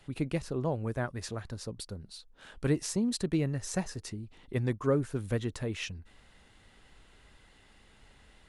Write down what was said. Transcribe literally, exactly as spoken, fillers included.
we could get along without this latter substance, but it seems to be a necessity in the growth of vegetation.